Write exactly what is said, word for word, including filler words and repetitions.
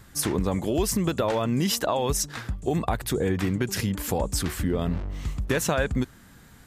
zu unserem großen Bedauern nicht aus, um aktuell den Betrieb fortzuführen. Deshalb